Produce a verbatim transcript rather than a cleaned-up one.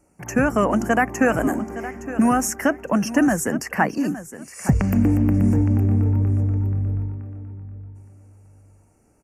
Redakteure und Redakteurinnen. Nur Skript und Stimme sind K I.